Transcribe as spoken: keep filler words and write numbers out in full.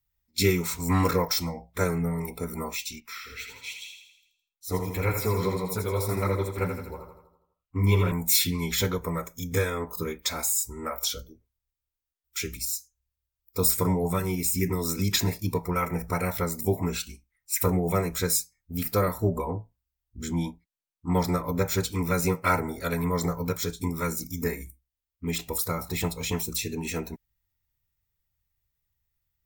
dziejów w mroczną, pełną niepewności przyszłość. Są iteracją rządzącego losem narodów prawidła. Nie ma nic silniejszego ponad ideę, której czas nadszedł. Przypis. To sformułowanie jest jedną z licznych i popularnych parafraz dwóch myśli, sformułowanej przez Wiktora Hugo. Brzmi: można odeprzeć inwazję armii, ale nie można odeprzeć inwazji idei. Myśl powstała w tysiąc osiemset siedemdziesiątym